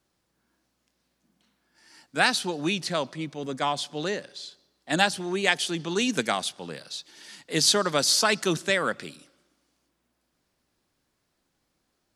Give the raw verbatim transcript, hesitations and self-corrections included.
That's what we tell people the gospel is. And that's what we actually believe the gospel is. It's sort of a psychotherapy.